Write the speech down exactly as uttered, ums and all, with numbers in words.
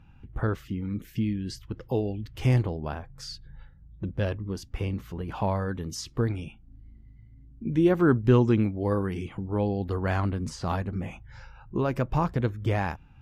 perfume fused with old candle wax. The bed was painfully hard and springy. The ever-building worry rolled around inside of me, like a pocket of gas.